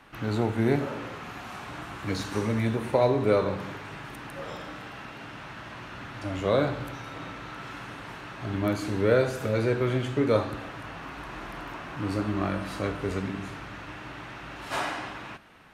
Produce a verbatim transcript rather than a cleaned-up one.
resolver esse probleminha do falo dela. Tá joia? Animais silvestres, traz aí pra gente cuidar dos animais, sabe, coisa linda.